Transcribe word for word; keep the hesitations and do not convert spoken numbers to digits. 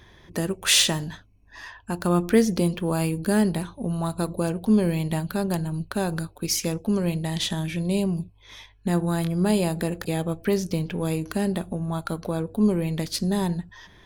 bitarikushushana. Akaba purezidenti wa Uganda omu mwaka gwa rukumi rwenda nkaaga na mukaaga kwihisa rukumi rwenda nshanju n'emwe na bwanyuma yagaruka yaba purezidenti wa Uganda omu mwaka gwa rukumi rwenda kinaana